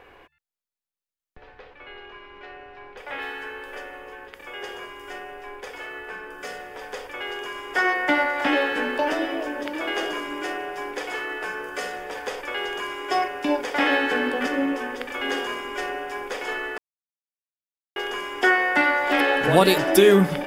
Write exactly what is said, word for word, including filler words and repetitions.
What it do?